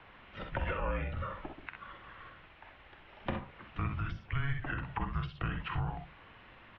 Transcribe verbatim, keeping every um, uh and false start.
The display input the spectral.